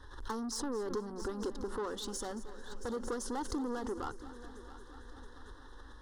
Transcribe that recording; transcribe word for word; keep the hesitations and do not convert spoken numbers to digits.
"I am sorry I didn't bring it before," she said, "but it was left in the letterbox."